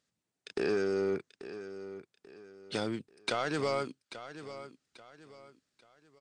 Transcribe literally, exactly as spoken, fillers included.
Ee, yani galiba galiba galiba galiba